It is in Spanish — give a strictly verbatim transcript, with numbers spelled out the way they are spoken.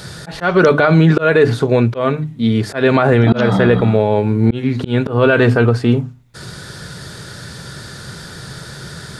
Ya, pero acá mil dólares es un montón y sale más de mil dólares, sale como mil quinientos dólares, algo así.